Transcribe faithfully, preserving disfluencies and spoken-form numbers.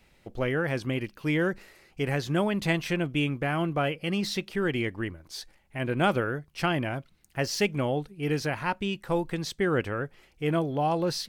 The player has made it clear it has no intention of being bound by any security agreements, and another, China, has signaled it is a happy co-conspirator in a lawless